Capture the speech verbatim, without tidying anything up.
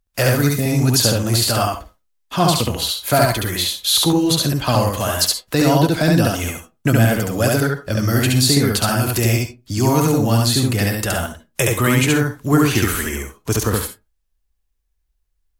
everything would suddenly stop. Hospitals, factories, schools, and power plants, they all depend on you. No matter the weather, emergency, or time of day, you're the ones who get it done. At Grainger, we're here for you with proof.